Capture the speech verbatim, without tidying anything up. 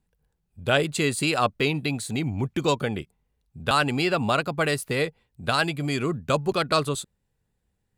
దయచేసి ఆ పెయింటింగ్స్ని ముట్టుకోకండి! దాని మీద మరక పడేస్తే దానికి మీరు డబ్బు కట్టాల్సొస్.